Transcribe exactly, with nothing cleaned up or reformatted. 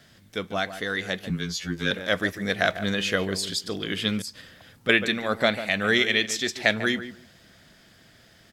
the Black Fairy had convinced her that everything that happened in the show was just delusions, but it didn't work on Henry, and it's just Henry